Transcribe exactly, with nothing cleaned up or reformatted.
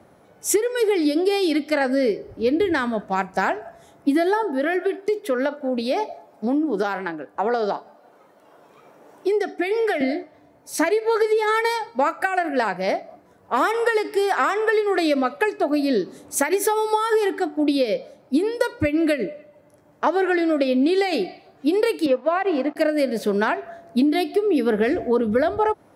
சிறுமைகள் எங்கே இருக்கிறது என்று நாம் பார்த்தால் இதெல்லாம் விரல் விட்டு சொல்லக்கூடிய முன் உதாரணங்கள், அவ்வளவுதான். இந்த பெண்கள் சரிபகுதியான வாக்காளர்களாக ஆண்களுக்கு ஆண்களினுடைய மக்கள் தொகையில் சரிசமமாக இருக்கக்கூடிய இந்த பெண்கள் அவர்களினுடைய நிலை இன்றைக்கு எவ்வாறு இருக்கிறது என்று சொன்னால், இன்றைக்கும் இவர்கள் ஒரு விளம்பரம்